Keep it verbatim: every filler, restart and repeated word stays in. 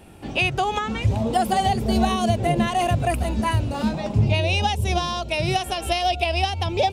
¿Y tú, mami? Yo soy del Cibao, de Tenares representando. Que viva el Cibao, que viva Salcedo y que viva también